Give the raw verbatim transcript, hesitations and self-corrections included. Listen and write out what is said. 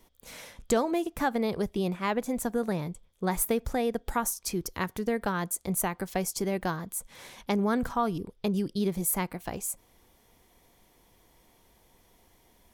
Don't make a covenant with the inhabitants of the land, lest they play the prostitute after their gods and sacrifice to their gods, and one call you, and you eat of his sacrifice.